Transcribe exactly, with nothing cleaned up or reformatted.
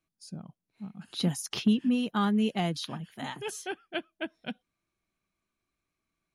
So uh. just keep me on the edge like that.